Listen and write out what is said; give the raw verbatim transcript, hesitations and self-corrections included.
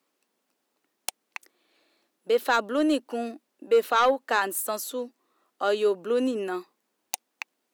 Befa bluni kun befa uka sansu oyo bluni na.